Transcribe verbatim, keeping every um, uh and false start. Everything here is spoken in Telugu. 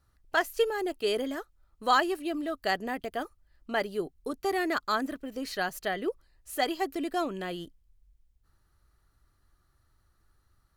పశ్చిమాన కేరళ, వాయవ్యంలో కర్ణాటక మరియు ఉత్తరాన ఆంధ్రప్రదేశ్ రాష్ట్రాలు సరిహద్దులుగా ఉన్నాయి.